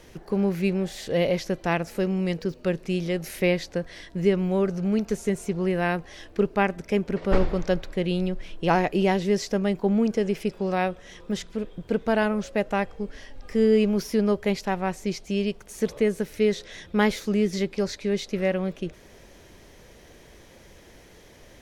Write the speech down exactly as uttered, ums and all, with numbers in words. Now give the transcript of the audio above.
Como vimos esta tarde, foi um momento de partilha, de festa, de amor, de muita sensibilidade por parte de quem preparou com tanto carinho e, e às vezes também com muita dificuldade, mas que prepararam um espetáculo que emocionou quem estava a assistir e que de certeza fez mais felizes aqueles que hoje estiveram aqui.